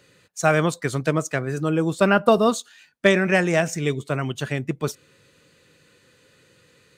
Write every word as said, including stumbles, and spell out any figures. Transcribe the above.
Sabemos que son temas que a veces no le gustan a todos, pero en realidad sí le gustan a mucha gente y pues